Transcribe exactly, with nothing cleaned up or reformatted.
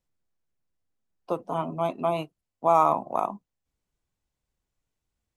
Total, no hay, no hay, wow, wow.